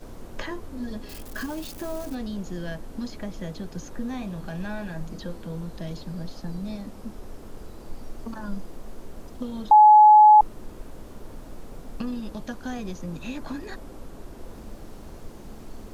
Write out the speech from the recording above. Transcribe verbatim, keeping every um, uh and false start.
多分買う人の人数はもしかしたらちょっと少ないのかななんてちょっと思ったりしましたね。まあそう、うん、お高いですね。えー、こんな